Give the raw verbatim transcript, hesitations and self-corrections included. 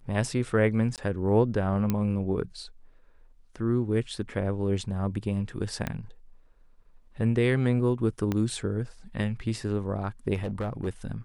Massy fragments had rolled down among the woods, through which the travelers now began to ascend, and there mingled with the loose earth and pieces of rock they had brought with them.